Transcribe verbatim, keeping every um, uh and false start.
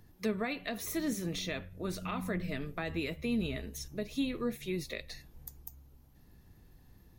The right of citizenship was offered him by the Athenians, but he refused it.